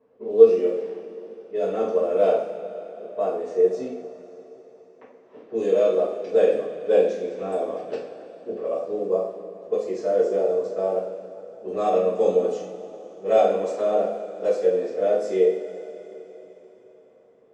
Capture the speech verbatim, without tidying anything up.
Rubărio, ja natvārā pārviesēcī, tu ir radila zajedničkih najava uprava kluba, Sportski savez grada Mostara, uz naravno pomoć grada Mostara, gradske administracije,